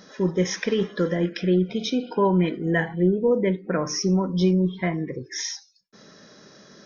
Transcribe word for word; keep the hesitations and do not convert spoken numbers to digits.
fu descritto dai critici come l'arrivo del prossimo Jimi Hendrix.